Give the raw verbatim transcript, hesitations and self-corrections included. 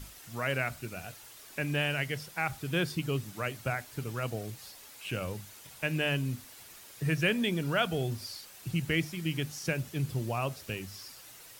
right after that. And then I guess after this, he goes right back to the Rebels show. And then his ending in Rebels, he basically gets sent into wild space